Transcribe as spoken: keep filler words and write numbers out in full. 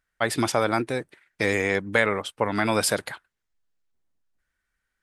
país más adelante, eh, verlos por lo menos de cerca.